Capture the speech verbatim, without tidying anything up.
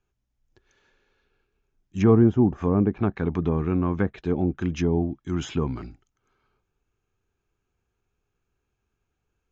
Juryns ordförande knackade på dörren och väckte onkel Joe ur slummen.